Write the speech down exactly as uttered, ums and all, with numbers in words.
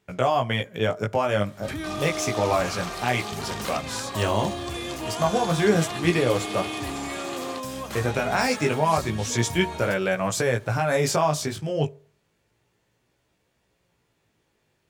daami ja, ja paljon meksikolaisen äitinsä kanssa. Joo. Ja mä huomasin yhdestä videosta, että tämän äitin vaatimus siis tyttärelleen on se, että hän ei saa siis muut